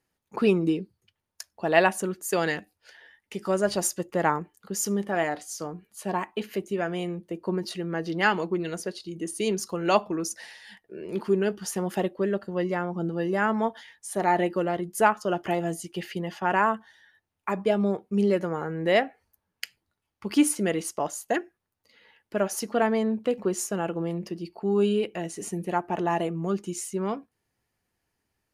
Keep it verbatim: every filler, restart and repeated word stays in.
Quindi, qual è la soluzione? Che cosa ci aspetterà? Questo metaverso sarà effettivamente come ce lo immaginiamo, quindi una specie di The Sims con l'Oculus, mhmm, in cui noi possiamo fare quello che vogliamo quando vogliamo? Sarà regolarizzato? La privacy che fine farà? Abbiamo mille domande, pochissime risposte, però sicuramente questo è un argomento di cui, ehm, si sentirà parlare moltissimo